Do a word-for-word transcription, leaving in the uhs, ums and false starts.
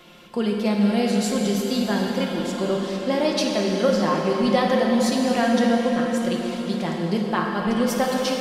Quelle che hanno reso suggestiva al crepuscolo la recita del Rosario guidata da Monsignor Angelo Comastri, vicario del Papa per lo Stato